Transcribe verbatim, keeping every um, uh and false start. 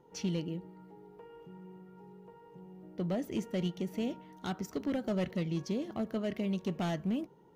अच्छी लगे। तो बस इस तरीके से आप इसको पूरा कवर कर लीजिए और कवर करने के बाद में